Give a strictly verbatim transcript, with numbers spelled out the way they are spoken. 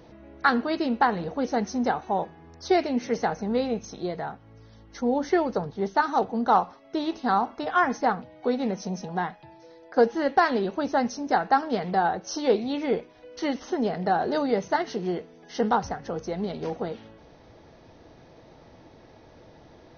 按规定办理汇算清缴后，确定是小型微利企业的，除税务总局三号公告第一条第二项规定的情形外，可自办理汇算清缴当年的七月一日至次年的六月三十日申报享受减免优惠。